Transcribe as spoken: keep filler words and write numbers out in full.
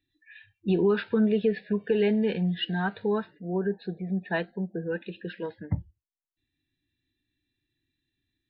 Ihr ursprüngliches Fluggelände in Schnathorst wurde zu diesem Zeitpunkt behördlich geschlossen.